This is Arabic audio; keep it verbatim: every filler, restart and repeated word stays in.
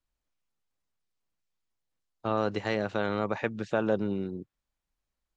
اه دي حقيقة فعلا، انا بحب فعلا.